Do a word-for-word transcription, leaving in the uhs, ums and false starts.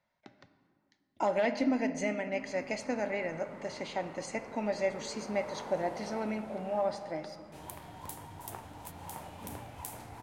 El garatge-magatzem annex a aquesta darrera, de seixanta-set coma zero sis metres quadrats, és element comú a les tres.